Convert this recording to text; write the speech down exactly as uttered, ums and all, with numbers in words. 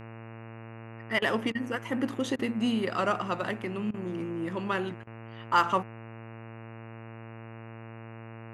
لا، وفي ناس بقى تحب تخش تدي آرائها بقى كأنهم يعني هم اللي عقب